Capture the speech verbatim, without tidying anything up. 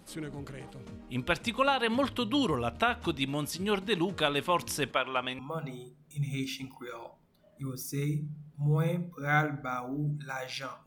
concreto. In particolare molto duro l'attacco di Monsignor De Luca alle forze parlamentari. Money in Haitian Creole, you will say, moi pral ba ou l'argent.